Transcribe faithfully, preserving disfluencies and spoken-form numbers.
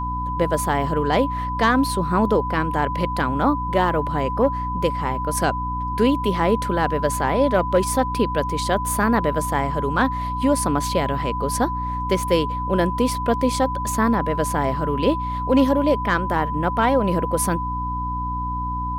व्यवसायहरूलाई काम सुहाउँदो कामदार भेट्टाउन गाह्रो भएको देखाएको छ। दुई तिहाई ठूला व्यवसाय र पैंसठी प्रतिशत साना व्यवसायहरूमा यो समस्या रहेको छ। त्यस्तै उन्तिस प्रतिशत साना व्यवसायहरूले उनीहरूले कामदार नपाए उनीहरूको